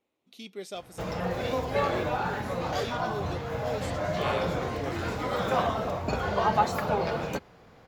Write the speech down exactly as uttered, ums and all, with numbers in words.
keep yourself as a all you do is the post.